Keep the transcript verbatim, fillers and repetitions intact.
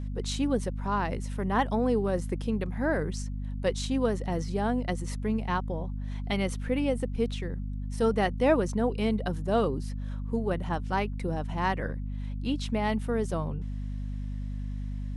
But she was surprised, for not only was the kingdom hers, but she was as young as a spring apple, and as pretty as a picture, so that there was no end of those who would have liked to have had her, each man for his own.